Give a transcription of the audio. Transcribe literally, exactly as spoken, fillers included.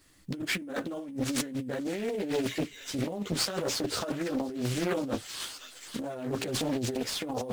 depuis maintenant une dizaine d'années, et effectivement tout ça va se traduire dans les urnes à l'occasion des élections européennes.